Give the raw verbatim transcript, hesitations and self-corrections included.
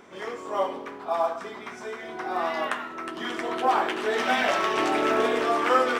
You from uh, T B C, uh, Youth for Christ. Amen. Early